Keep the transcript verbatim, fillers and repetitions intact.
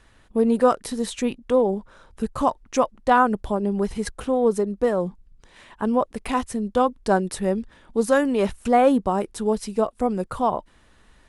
When he got to the street door, the cock dropped down upon him with his claws and bill, and what the cat and dog done to him was only a flay bite to what he got from the cock.